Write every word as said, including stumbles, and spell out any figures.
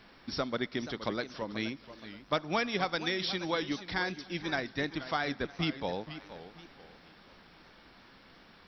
somebody came to collect from me. But when you have a nation where you can't even identify the people,